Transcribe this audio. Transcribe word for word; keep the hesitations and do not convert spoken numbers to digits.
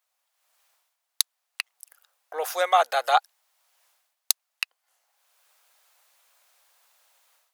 Lofua ma dada.